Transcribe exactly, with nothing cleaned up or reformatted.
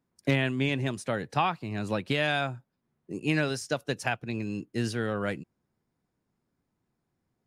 And me and him started talking. I was like, yeah, you know, the stuff that's happening in Israel right now.